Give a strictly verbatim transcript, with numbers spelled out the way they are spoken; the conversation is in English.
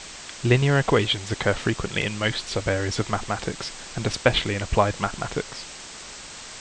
Linear equations occur frequently in most subareas of mathematics, and especially in applied mathematics.